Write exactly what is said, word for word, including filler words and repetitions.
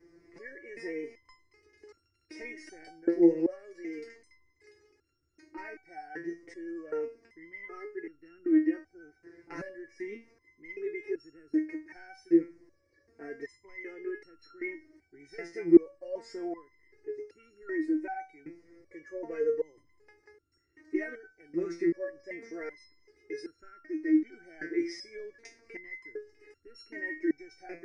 there is a case then that will allow the iPad to uh, remain operative down to a depth of one hundred feet, mainly because it has a capacitive uh, display onto a touchscreen. Resistive will also work, but the key here is a vacuum controlled by the bulb. The other and most important thing for us is the fact that they do have a sealed connector. This connector just happens